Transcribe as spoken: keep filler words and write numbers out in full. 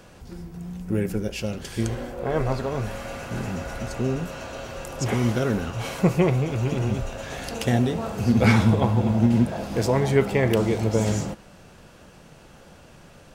You ready for that shot of tequila? I am. How's it going? Mm, it's going. It's going better now. Candy? As long as you have candy, I'll get in the band.